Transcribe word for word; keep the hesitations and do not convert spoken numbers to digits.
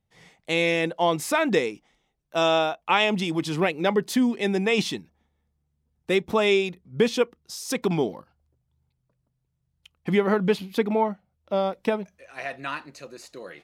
And on Sunday, uh, I M G, which is ranked number two in the nation, they played Bishop Sycamore. Have you ever heard of Bishop Sycamore, uh, Kevin? I had not until this story.